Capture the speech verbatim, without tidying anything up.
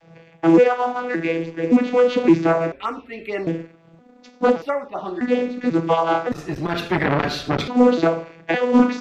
And we have a Hunger Games thing. Which one should we start with? I'm thinking, let's start with the Hunger Games, because the ball is much bigger, much, much more so. And it looks